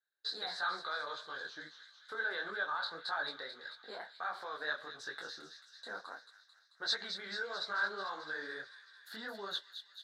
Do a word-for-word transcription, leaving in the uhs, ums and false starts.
Det ja. samme gør jeg også, når jeg er syg. Føler jeg, nu er jeg rask, nu tager jeg en dag mere. Ja. Bare for at være på den sikre side. Det var godt. Men så gik vi videre og snakkede om øh, fire ugers